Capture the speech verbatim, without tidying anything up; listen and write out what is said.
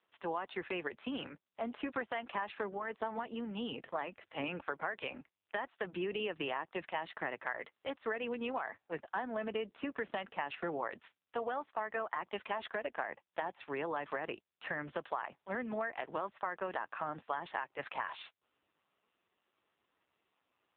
to watch your favorite team, and two percent cash rewards on what you need, like paying for parking. That's the beauty of the Active Cash credit card. It's ready when you are with unlimited two percent cash rewards. The Wells Fargo Active Cash credit card. That's real life ready. Terms apply. Learn more at wellsfargo.com slash activecash.